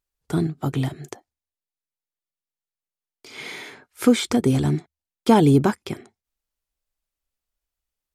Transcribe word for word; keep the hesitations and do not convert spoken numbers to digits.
Dottern var glömd. Första delen, Galgbacken.